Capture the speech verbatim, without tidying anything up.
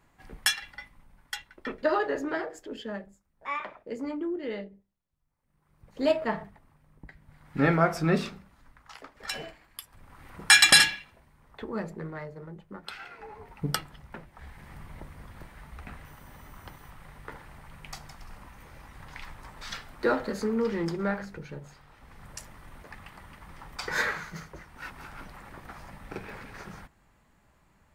Doch, das magst du, Schatz. Das ist eine Nudel. Ist lecker. Nee, magst du nicht? Du hast eine Meise manchmal. Doch, das sind Nudeln, die magst du, Schatz.